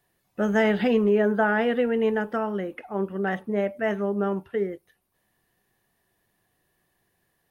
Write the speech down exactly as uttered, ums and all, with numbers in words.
Byddai'r rheini yn dda i rywun i Nadolig, ond wnaeth neb feddwl mewn pryd.